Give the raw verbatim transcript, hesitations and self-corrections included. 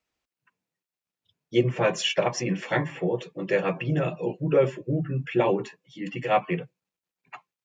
Jedenfalls starb sie in Frankfurt und der Rabbiner Rudolf Ruben Plaut hielt die Grabrede.